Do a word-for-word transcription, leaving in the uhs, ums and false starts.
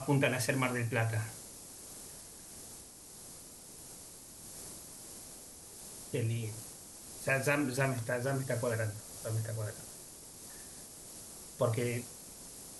apuntan a ser Mar del Plata. Qué lindo. Ya, ya, ya me está, ya me está cuadrando. Ya me está cuadrando. Porque